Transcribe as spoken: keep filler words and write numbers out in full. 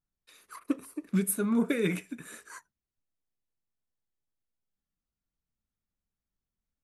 بتسموه ايه كده؟